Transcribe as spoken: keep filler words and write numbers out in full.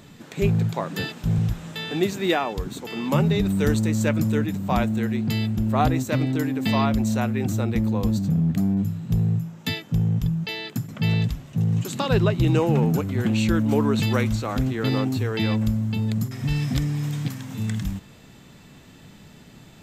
paint department. And these are the hours. Open Monday to Thursday, seven thirty to five thirty. Friday, seven thirty to five, and Saturday and Sunday closed. Just thought I'd let you know what your insured motorist rights are here in Ontario.